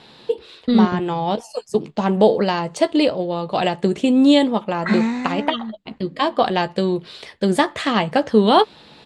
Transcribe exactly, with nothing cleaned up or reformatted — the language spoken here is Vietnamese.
mà Ừm. nó sử dụng toàn bộ là chất liệu, ờ, gọi là, từ thiên nhiên hoặc là được tái tạo À! lại từ các, gọi là, từ từ rác thải các thứ á.